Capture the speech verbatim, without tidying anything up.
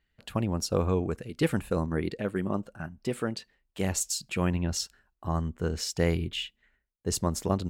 twenty-one Soho with a different film read every month and different guests joining us on the stage. This month's London